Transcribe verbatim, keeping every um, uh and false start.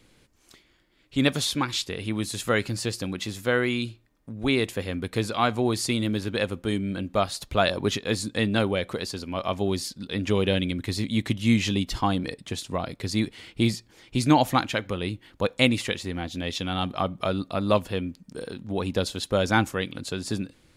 he never smashed it. He was just very consistent, which is very weird for him because I've always seen him as a bit of a boom and bust player, which is in no way a criticism. I've always enjoyed owning him because you could usually time it just right because he he's he's not a flat track bully by any stretch of the imagination, and I I I love him uh, what he does for Spurs and for England. So this isn't